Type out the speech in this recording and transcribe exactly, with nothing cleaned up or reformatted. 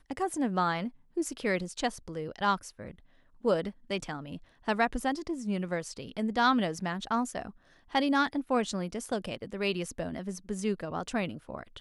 A cousin of mine, who secured his chess blue at Oxford, would, they tell me, have represented his university in the dominoes match also, had he not unfortunately dislocated the radius bone of his bazooka while training for it.